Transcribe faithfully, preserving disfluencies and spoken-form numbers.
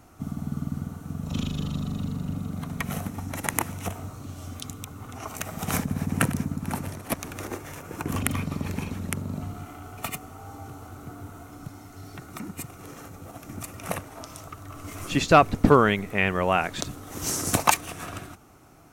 She stopped purring and relaxed.